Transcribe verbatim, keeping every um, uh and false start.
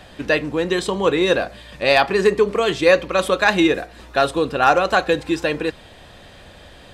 O técnico Anderson Moreira é, apresente um projeto para sua carreira. Caso contrário, o atacante que está emprestado